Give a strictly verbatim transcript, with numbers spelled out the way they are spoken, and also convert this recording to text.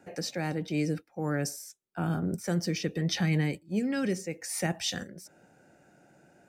the strategies of porous um, censorship in China, you notice exceptions.